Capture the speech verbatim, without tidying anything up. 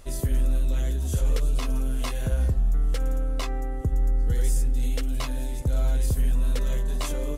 It's feeling like the chosen one, yeah. Racing demons in his God, he's feeling like the chosen